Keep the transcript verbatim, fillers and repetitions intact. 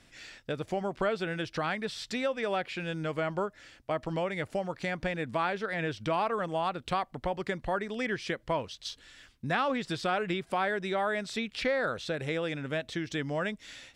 that the former president is trying to steal the election in November by promoting a former campaign advisor and his daughter-in-law to top Republican Party leadership posts. Now he's decided he fired the R N C chair, said Haley in an event Tuesday morning.